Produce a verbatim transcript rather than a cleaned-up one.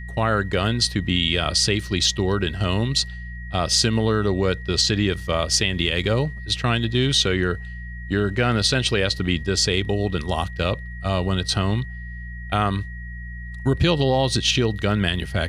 require guns to be uh, safely stored in homes, uh, similar to what the city of uh, San Diego is trying to do. So your your gun essentially has to be disabled and locked up uh, when it's home. Um, repeal the laws that shield gun manufacturers.